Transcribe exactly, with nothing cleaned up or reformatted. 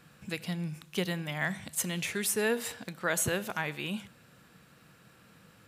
that can get in there. It's an intrusive, aggressive ivy.